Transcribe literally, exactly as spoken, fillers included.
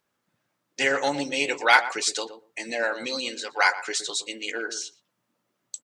They are only made of rock crystal, and there are millions of rock crystals in the earth.